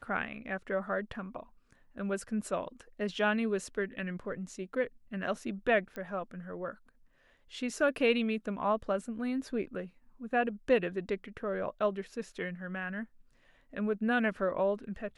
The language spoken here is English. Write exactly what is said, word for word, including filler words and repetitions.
crying after a hard tumble, and was consoled, as Johnny whispered an important secret, and Elsie begged for help in her work. She saw Katy meet them all pleasantly and sweetly, without a bit of the dictatorial elder sister in her manner, and with none of her old impet-